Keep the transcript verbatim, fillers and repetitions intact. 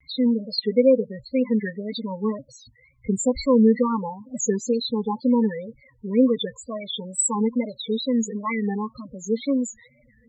Collection that distributed over three hundred original works, conceptual new drama, associational documentary, language explorations, sonic meditations, environmental compositions,